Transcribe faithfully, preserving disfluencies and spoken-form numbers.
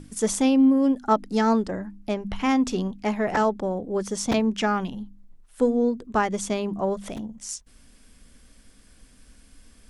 It's the same moon up yonder, and panting at her elbow was the same Johnny, fooled by the same old things.